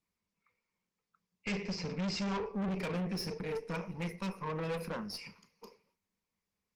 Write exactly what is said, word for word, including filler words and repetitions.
Este servicio únicamente se presta en esta zona de Francia.